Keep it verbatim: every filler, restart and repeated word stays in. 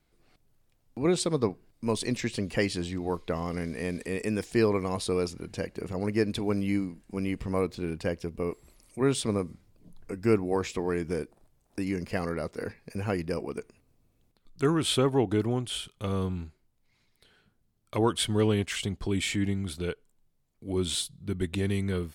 What are some of the most interesting cases you worked on in, in, in the field and also as a detective? I want to get into when you when you promoted to the detective, but what are some of the a good war story that, that you encountered out there and how you dealt with it? There was several good ones. Um, I worked some really interesting police shootings that was the beginning of